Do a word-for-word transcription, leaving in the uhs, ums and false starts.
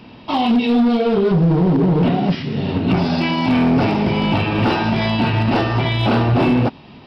on your road.